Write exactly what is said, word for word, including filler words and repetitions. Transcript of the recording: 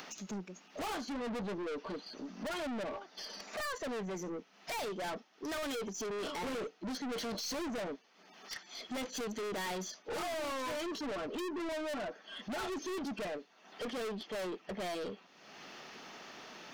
to take us. Why should we visit real quick? Why not? First let me visit me. There you go. No need to see me. Wait, this could be trying to save them. Let's save them, guys. Oh, thank you, one. Even one work. Now we see it again. Okay, okay, okay.